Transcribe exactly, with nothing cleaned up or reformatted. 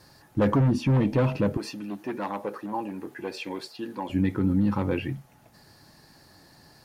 La commission écarte la possibilité d'un rapatriement d'une population hostile dans une économie ravagée.